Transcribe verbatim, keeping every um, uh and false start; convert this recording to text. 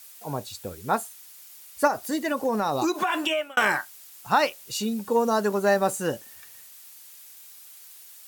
お待ちしております。さあ、続いてのコーナーは、ウーパンゲーム。はい、新コーナーでございます。